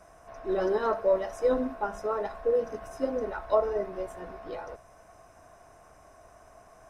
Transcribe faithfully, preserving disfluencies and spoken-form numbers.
La nueva población pasó a la jurisdicción de la Orden de Santiago.